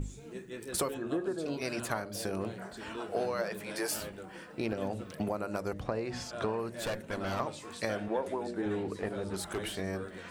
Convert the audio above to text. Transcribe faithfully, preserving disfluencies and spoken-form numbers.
So if you're visiting anytime soon, or if you just, you know, want another place, go check them out. And what we'll do in the description